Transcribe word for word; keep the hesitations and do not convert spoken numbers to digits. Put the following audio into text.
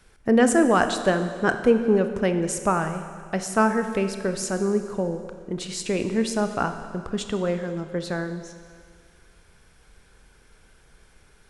And as I watched them, not thinking of playing the spy, I saw her face grow suddenly cold, and she straightened herself up and pushed away her lover's arms.